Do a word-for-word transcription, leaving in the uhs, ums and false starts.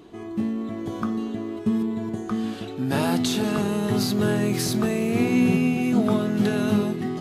Matches makes me